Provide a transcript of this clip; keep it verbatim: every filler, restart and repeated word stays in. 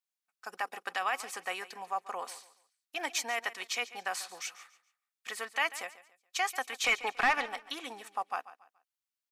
когда преподаватель задает ему вопрос и начинает отвечать, не дослушав. В результате часто отвечает неправильно или не впопад.